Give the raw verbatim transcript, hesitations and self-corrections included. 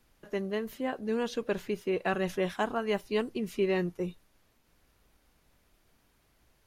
La tendencia de una superficie a reflejar radiación incidente.